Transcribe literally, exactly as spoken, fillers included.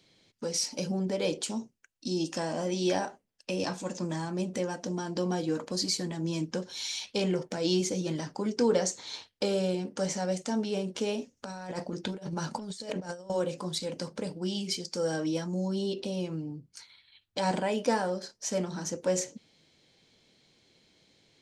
Pues es un derecho y cada día eh, afortunadamente va tomando mayor posicionamiento en los países y en las culturas. Eh, pues sabes también que para culturas más conservadores, con ciertos prejuicios todavía muy em, arraigados, se nos hace pues